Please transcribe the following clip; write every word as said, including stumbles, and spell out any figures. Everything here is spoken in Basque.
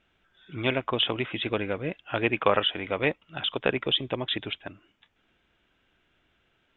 Inolako zauri fisikorik gabe, ageriko arrazoirik gabe, askotariko sintomak zituzten.